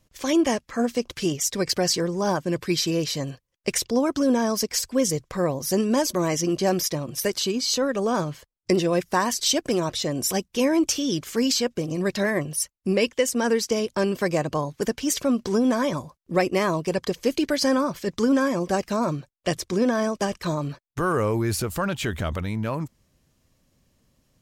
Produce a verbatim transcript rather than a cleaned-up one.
Find that perfect piece to express your love and appreciation. Explore Blue Nile's exquisite pearls and mesmerizing gemstones that she's sure to love. Enjoy fast shipping options like guaranteed free shipping and returns. Make this Mother's Day unforgettable with a piece from Blue Nile. Right now, get up to fifty percent off at Blue Nile dot com. That's Blue Nile dot com. Burrow is a furniture company known